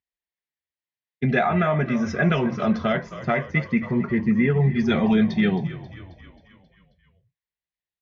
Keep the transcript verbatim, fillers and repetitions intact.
In der Annahme dieses Änderungsantrags zeigt sich die Konkretisierung dieser Orientierung.